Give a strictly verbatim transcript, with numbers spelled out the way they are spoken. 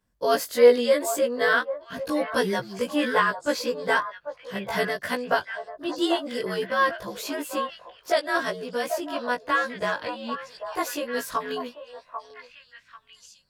ꯑꯣꯁꯇ꯭ꯔꯦꯂꯤꯌꯟꯁꯤꯡꯅ ꯑꯇꯣꯞꯄ ꯂꯝꯗꯒꯤ ꯂꯥꯛꯄꯁꯤꯡꯗ ꯍꯟꯊꯅ ꯈꯟꯕ ꯃꯤꯠꯌꯦꯡꯒꯤ ꯑꯣꯏꯕ ꯊꯧꯁꯤꯜꯁꯤꯡ ꯆꯠꯅꯍꯜꯂꯤꯕ ꯑꯁꯤꯒꯤ ꯃꯇꯥꯡꯗ ꯑꯩ ꯇꯁꯦꯡꯅ ꯁꯥꯎꯅꯤꯡꯏ ꯫